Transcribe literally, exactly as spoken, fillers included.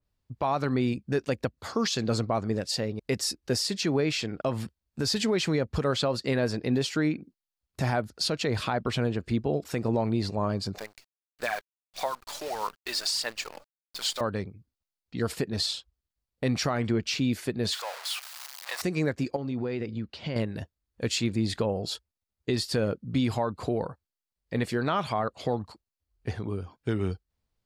bother me that like the person doesn't bother me that's saying it. It's the situation of the situation we have put ourselves in as an industry to have such a high percentage of people think along these lines and think that hardcore is essential to starting your fitness and trying to achieve fitness goals. And thinking that the only way that you can achieve these goals is to be hardcore. And if you're not hard, hard